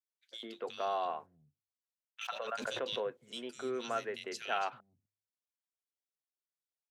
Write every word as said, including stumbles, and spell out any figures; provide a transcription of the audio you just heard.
きとか、あとなんかちょっと肉混ぜてチャーハン